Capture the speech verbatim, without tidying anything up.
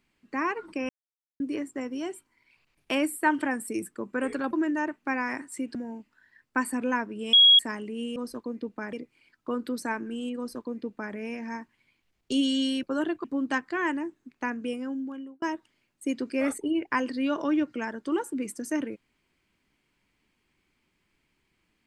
que es un diez de diez es San Francisco, pero te lo voy a recomendar para si como pasarla bien, salir o con tu pareja, con tus amigos o con tu pareja. Y puedo recomendar Punta Cana, también es un buen lugar si tú quieres ir al río Hoyo Claro. ¿Tú lo has visto ese río?